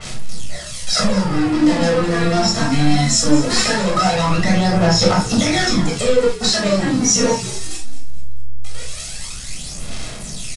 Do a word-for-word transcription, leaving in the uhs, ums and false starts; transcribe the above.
そうなんだ、よくなりましたね。そう、ふたりの会話もイタリア語だし、あ、イタリア人って英語をしゃべれないんですよ。